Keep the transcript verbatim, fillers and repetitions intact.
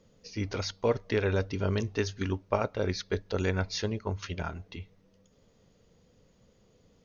di trasporti relativamente sviluppata rispetto alle nazioni confinanti.